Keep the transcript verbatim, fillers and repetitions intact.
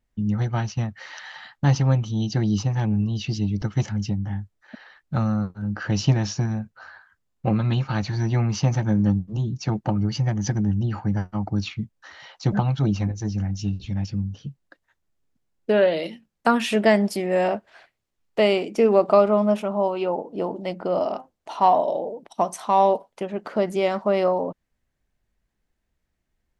你会发现那些问题就以现在能力去解决都非常简单。嗯，可惜的是，我们没法就是用现在的能力，就保留现在的这个能力回到过去，就帮助以前的自己来解决那些问题。对，当时感觉被，就我高中的时候有有那个跑跑操，就是课间会有